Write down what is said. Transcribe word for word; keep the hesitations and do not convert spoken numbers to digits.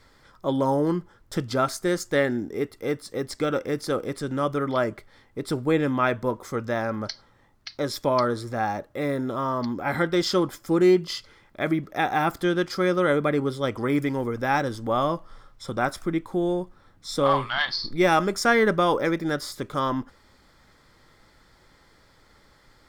alone to justice, then it it's it's gonna it's a it's another like it's a win in my book for them as far as that. And um I heard they showed footage every after the trailer. Everybody was like raving over that as well, so that's pretty cool. So oh, nice. Yeah, I'm excited about everything that's to come.